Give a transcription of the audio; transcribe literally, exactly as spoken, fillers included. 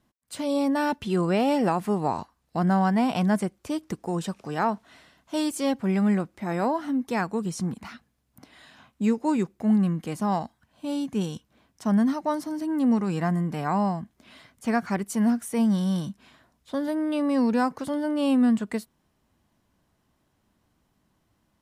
최예나 비오의 러브워, 워너원의 에너제틱 듣고 오셨고요. 헤이지의 볼륨을 높여요 함께하고 계십니다. 육오육공님께서 헤이디, 저는 학원 선생님으로 일하는데요. 제가 가르치는 학생이 선생님이 우리 학교 선생님이면 좋겠어요.